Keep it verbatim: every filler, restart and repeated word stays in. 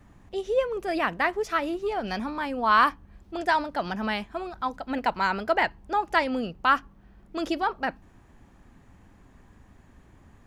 ไอ้เฮียมึงจะอยากได้ผู้ชายเฮียแบบนั้นทำไมวะมึงจะเอามันกลับมาทำไมถ้ามึงเอามันกลับมามันก็แบบนอกใจมึงอีกปะมึงคิดว่าแบบ